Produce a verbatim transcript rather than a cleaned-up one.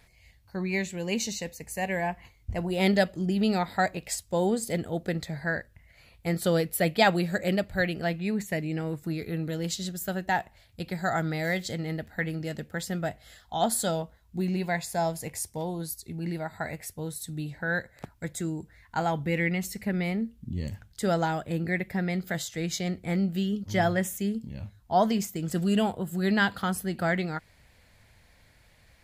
careers, relationships, et cetera, that we end up leaving our heart exposed and open to hurt. And so it's like, yeah, we hurt, end up hurting, like you said, you know, if we're in relationships and stuff like that, it can hurt our marriage and end up hurting the other person. But also, we leave ourselves exposed. We leave our heart exposed to be hurt, or to allow bitterness to come in. Yeah. To allow anger to come in, frustration, envy, mm. jealousy. Yeah. All these things. If we don't, if we're not constantly guarding our